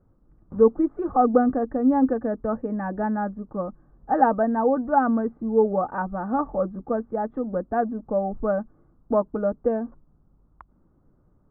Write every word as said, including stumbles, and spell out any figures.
Ɖokuisixɔgbeŋkeke nye ŋkeke tɔxɛ na Ghana dukɔ elabena woɖo ame siwo wɔ aʋa hexɔ dukɔ sia tso gbetadukɔwo ƒe kpɔkplɔ te.